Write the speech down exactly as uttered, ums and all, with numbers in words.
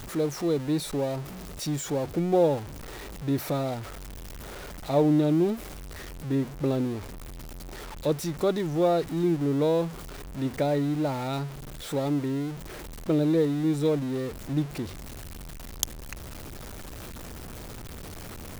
Flefu ebesua tisua kumo befa aounyanu bekplani oti Côte d'Ivoire inglolo lika ila suambe kplele inzolie like